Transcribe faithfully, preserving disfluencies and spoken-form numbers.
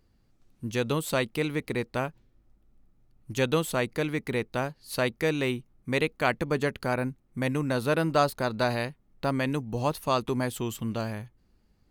ਜਦੋਂ ਸਾਈਕਲ ਵਿਕਰੇਤਾ ਜਦੋਂ ਸਾਈਕਲ ਵਿਕਰੇਤਾ ਸਾਈਕਲ ਲਈ ਮੇਰੇ ਘੱਟ ਬਜਟ ਕਾਰਨ ਮੈਨੂੰ ਨਜ਼ਰਅੰਦਾਜ਼ ਕਰਦਾ ਹੈ ਤਾਂ ਮੈਨੂੰ ਬਹੁਤ ਫਾਲਤੂ ਮਹਿਸੂਸ ਹੁੰਦਾ ਹੈ।